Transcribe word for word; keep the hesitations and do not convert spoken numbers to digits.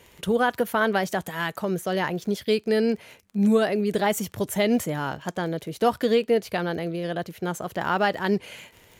Motorrad gefahren, weil ich dachte, ah, komm, es soll ja eigentlich nicht regnen, nur irgendwie dreißig Prozent. Ja, hat dann natürlich doch geregnet. Ich kam dann irgendwie relativ nass auf der Arbeit an.